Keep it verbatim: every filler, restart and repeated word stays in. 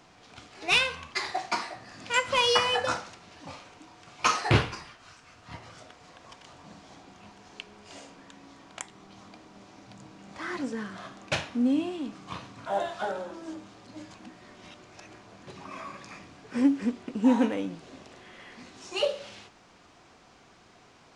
Ne? Aferin. Tarza. Ne? Yun ay.